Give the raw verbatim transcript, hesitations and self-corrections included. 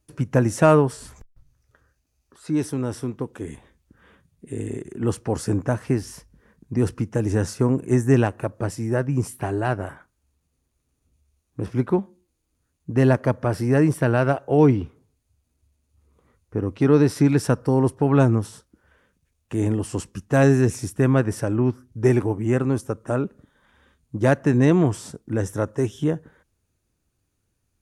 hospitalizados. Sí es un asunto que eh, los porcentajes de hospitalización es de la capacidad instalada. ¿Me explico? De la capacidad instalada hoy. Pero quiero decirles a todos los poblanos que en los hospitales del sistema de salud del gobierno estatal ya tenemos la estrategia